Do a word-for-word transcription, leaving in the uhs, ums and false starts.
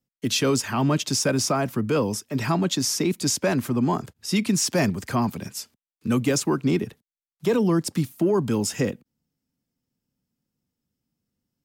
It shows how much to set aside for bills and how much is safe to spend for the month, so you can spend with confidence. No guesswork needed. Get alerts before bills hit.